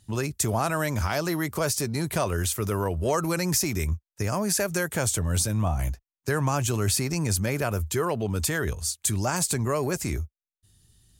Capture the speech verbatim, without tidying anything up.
To honoring highly requested new colors for their award-winning seating, they always have their customers in mind. Their modular seating is made out of durable materials to last and grow with you.